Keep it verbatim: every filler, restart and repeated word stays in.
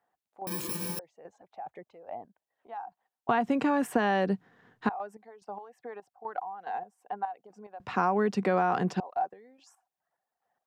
forty verses of chapter two in. Yeah. Well, I think how I said, how I was encouraged, the Holy Spirit is poured on us, and that gives me the power to go out and tell others.